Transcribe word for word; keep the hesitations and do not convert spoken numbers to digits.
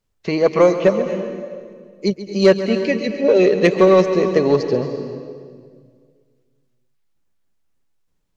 Sí, aprovechando. ¿Y, y a ti qué tipo de, de juegos te, te gustan?